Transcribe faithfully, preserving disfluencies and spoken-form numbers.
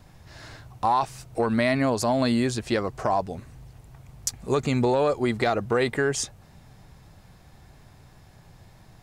Off or manual is only used if you have a problem. Looking below it, we've got a breakers.